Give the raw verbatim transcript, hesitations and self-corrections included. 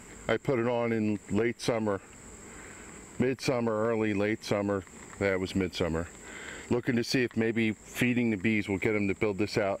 I put it on in late summer, midsummer, early late summer. That was midsummer. Looking to see if maybe feeding the bees will get them to build this out